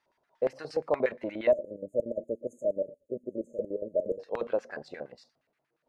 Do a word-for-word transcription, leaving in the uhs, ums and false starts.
Esto se convertiría en un formato que Summer utilizaría en varias otras canciones.